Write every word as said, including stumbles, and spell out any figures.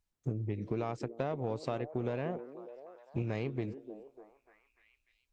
बिल्कुल आ सकता है, बहुत सारे कूलर हैं। नहीं बिल्कुल।